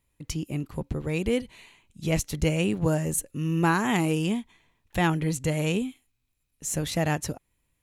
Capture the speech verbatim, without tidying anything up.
Incorporated. Yesterday was my Founders Day, so shout out to